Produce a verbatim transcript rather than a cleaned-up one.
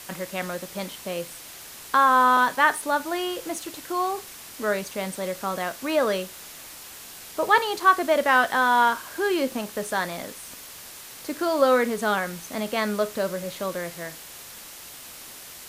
on her camera with a pinched face. Ah, that's lovely, Mister Takul, Rory's translator called out. Really? But why don't you talk a bit about, uh, who you think the sun is? Takul lowered his arms and again looked over his shoulder at her.